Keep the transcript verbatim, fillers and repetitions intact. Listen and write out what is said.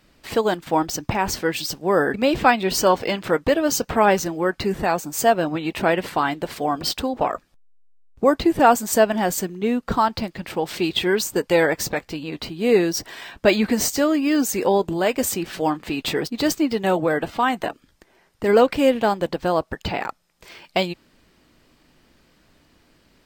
fill-in forms in past versions of Word, you may find yourself in for a bit of a surprise in Word two thousand seven when you try to find the Forms toolbar. Word two thousand seven has some new content control features that they're expecting you to use, but you can still use the old legacy form features. You just need to know where to find them. They're located on the Developer tab. And you